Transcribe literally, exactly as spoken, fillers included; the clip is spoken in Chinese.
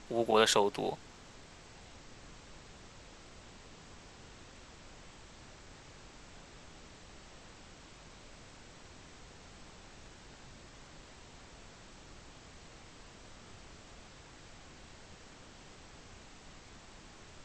吴国的首都。